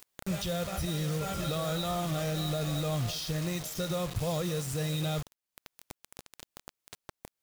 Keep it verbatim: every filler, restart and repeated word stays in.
جبتی رو لا اله الا الله شنید صدا پای زینب